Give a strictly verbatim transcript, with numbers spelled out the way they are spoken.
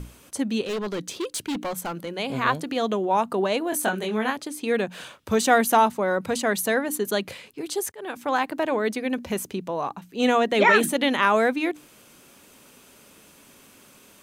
to be able to teach people something. They mm-hmm. have to be able to walk away with something. We're not just here to push our software or push our services. Like, you're just going to, for lack of better words, you're going to piss people off. You know what? They yeah. wasted an hour of your